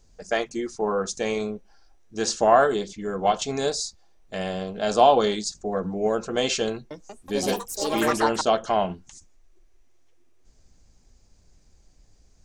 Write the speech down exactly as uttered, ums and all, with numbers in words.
I thank you for staying this far if you're watching this. And as always, for more information, visit speed endurance dot com.